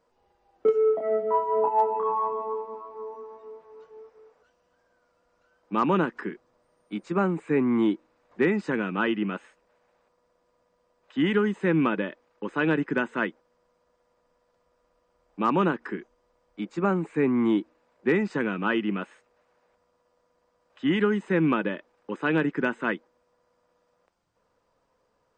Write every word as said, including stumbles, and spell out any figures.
まもなくいちばん線に電車が参ります。黄色い線までお下がりください。まもなくいちばん線に電車が参ります。黄色い線までお下がりください。